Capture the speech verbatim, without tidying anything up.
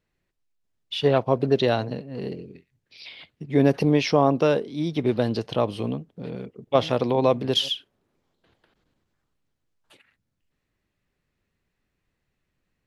şey yapabilir yani. E, yönetimi şu anda iyi gibi bence Trabzon'un. E, başarılı olabilir.